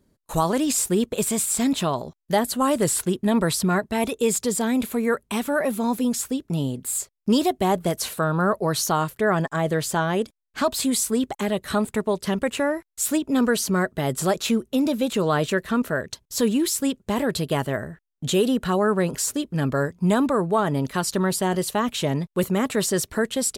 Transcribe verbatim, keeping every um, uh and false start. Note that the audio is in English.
Quality sleep is essential. That's why the Sleep Number Smart Bed is designed for your ever-evolving sleep needs. Need a bed that's firmer or softer on either side? Helps you sleep at a comfortable temperature? Sleep Number Smart Beds let you individualize your comfort, so you sleep better together. J D Power ranks Sleep Number number one in customer satisfaction with mattresses purchased